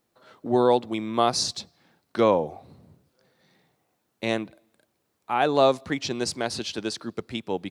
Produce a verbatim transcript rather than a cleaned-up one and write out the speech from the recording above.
world we must go. And I love preaching this message to this group of people